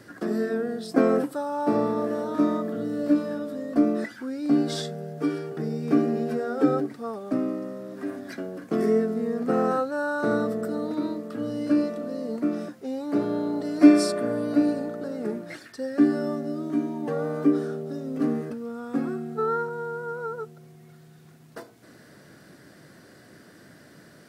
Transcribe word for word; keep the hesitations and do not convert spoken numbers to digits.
There is no thought of living, we should be apart. Give you my love completely, indiscreetly, tell the world who you are.